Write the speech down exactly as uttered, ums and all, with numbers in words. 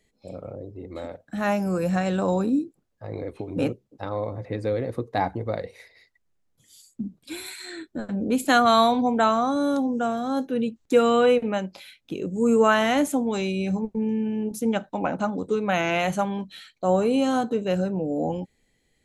Trời, gì mà Hai người hai lối. hai người phụ nữ, Mẹ sao thế giới lại phức tạp như vậy? à, biết sao không, hôm đó hôm đó tôi đi chơi mà kiểu vui quá, xong rồi hôm sinh nhật con bạn thân của tôi mà, xong tối ờ, tôi về hơi muộn,